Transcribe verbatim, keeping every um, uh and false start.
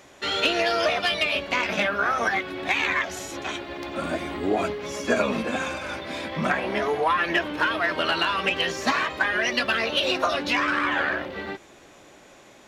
Eliminate that heroic past. I want Zelda. My new wand of power will allow me to zap her into my evil jar.